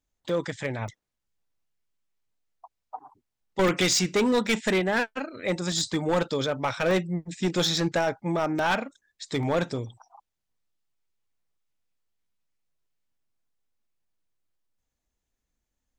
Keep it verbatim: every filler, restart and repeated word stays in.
tengo que frenar. Porque si tengo que frenar, entonces estoy muerto. O sea, bajar de ciento sesenta a andar, estoy muerto.